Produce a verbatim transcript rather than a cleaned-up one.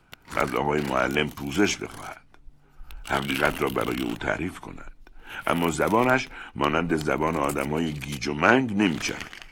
از آقای معلم پوزش بخواهد، حقیقت را برای او تعریف کند، اما زبانش مانند زبان آدمای گیج و منگ نمی‌چرخد.